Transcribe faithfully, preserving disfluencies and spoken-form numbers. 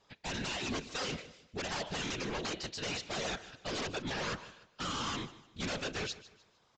and I even think would help him even relate to today's fire a little bit more. Um, you know, that there's